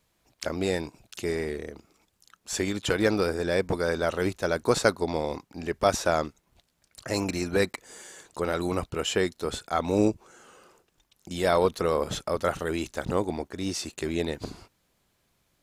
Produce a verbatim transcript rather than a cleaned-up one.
también que seguir choreando desde la época de la revista La Cosa, como le pasa a Ingrid Beck con algunos proyectos, a Mu y a, otros, a otras revistas, ¿no? Como Crisis, que viene